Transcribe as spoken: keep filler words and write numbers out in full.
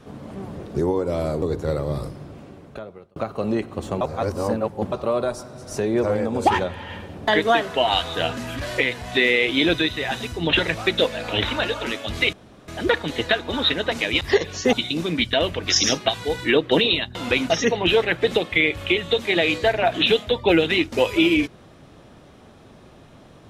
Y vos era lo que está grabado. Claro, pero tocas con discos, son no. cuatro horas seguido poniendo música. ¿Qué te pasa? Este, y el otro dice, así como yo respeto, por encima el otro le contesta. Anda a contestar, ¿cómo se nota que había veinticinco sí. invitados? Porque si no, Papo lo ponía. Así sí. como yo respeto que, que él toque la guitarra, yo toco los discos. Y